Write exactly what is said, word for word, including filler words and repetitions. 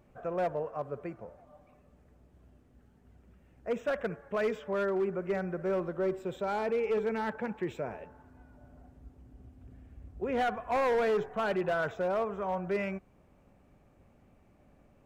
at the level of the people. A second place where we begin to build the great society is in our countryside. We have always prided ourselves on being